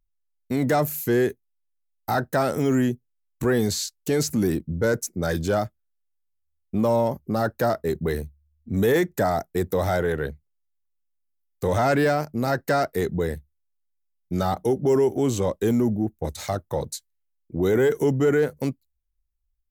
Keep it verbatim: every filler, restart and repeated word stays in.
ngafe aka nri Prince Kingsley Bet-Naija nọ n'aka ekpe mee ka ịtụgharịrị tụgharịa n'aka ekpe na okporo ụzọ Enugu Port Harcourt were obere